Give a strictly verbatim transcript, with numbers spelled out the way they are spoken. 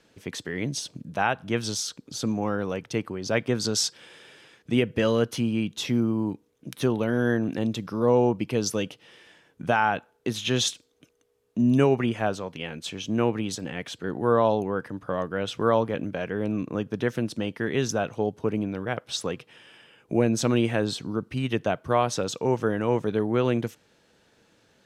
experience. That gives us some more like takeaways. That gives us the ability to to learn and to grow, because like that is just, nobody has all the answers. Nobody's an expert. We're all work in progress. We're all getting better. And like the difference maker is that whole putting in the reps. Like when somebody has repeated that process over and over, they're willing to